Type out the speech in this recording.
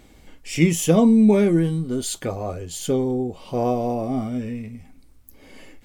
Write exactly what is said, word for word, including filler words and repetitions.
She's somewhere in the sky so high.